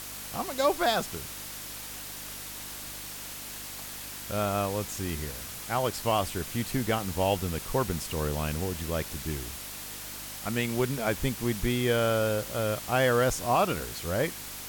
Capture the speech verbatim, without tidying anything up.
I'm going to go faster. Uh, let's see here. Alex Foster, if you two got involved in the Corbin storyline, what would you like to do? I mean, wouldn't I think we'd be uh, uh, I R S auditors, right?